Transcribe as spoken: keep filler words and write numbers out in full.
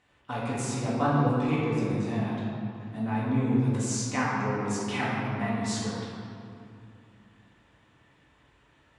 I could see a bundle of papers in his hand, and I knew that the scoundrel was carrying a manuscript.